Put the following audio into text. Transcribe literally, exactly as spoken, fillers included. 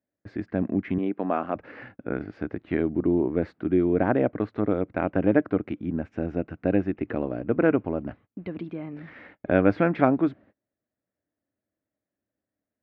systém účinněji pomáhat, se teď budu ve studiu Rádia Prostor ptát redaktorky iDnes tečka cé zet Terezy Tykalové. Dobré dopoledne. Dobrý den. Ve svém článku